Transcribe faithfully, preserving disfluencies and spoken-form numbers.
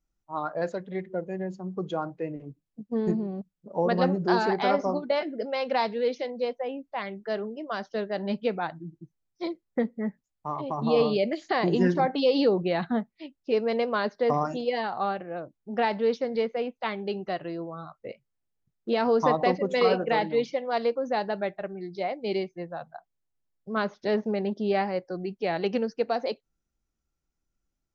हाँ, ऐसा ट्रीट करते हैं जैसे हम कुछ जानते हम्म नहीं। हम्म और वहीं मतलब दूसरी एज तरफ हम। गुड एज मैं ग्रेजुएशन जैसा ही स्टैंड करूंगी मास्टर करने के बाद भी। हाँ हाँ हाँ यही हाँ, है ना, इन ये। शॉर्ट यही हो गया कि मैंने मास्टर्स हाँ किया और ग्रेजुएशन जैसा ही स्टैंडिंग कर रही हूँ वहां पे। या हो हाँ, सकता है तो फिर कुछ मेरे फायदा थोड़ी ना। ग्रेजुएशन वाले को ज्यादा बेटर मिल जाए मेरे से ज्यादा। मास्टर्स मैंने किया है तो भी क्या, लेकिन उसके पास